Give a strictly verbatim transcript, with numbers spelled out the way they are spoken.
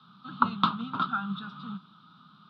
Okay, in the meantime, just in